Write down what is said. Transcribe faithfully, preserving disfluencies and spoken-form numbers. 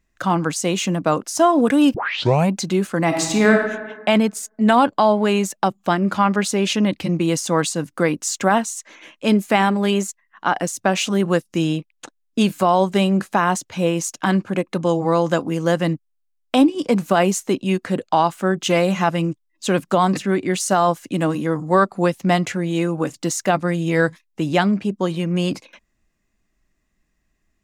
conversation about, so what do we try to do for next year? And it's not always a fun conversation. It can be a source of great stress in families, uh, especially with the evolving, fast-paced, unpredictable world that we live in. Any advice that you could offer, Jay, having sort of gone through it yourself, you know, your work with Mentor U, with Discovery Year, the young people you meet,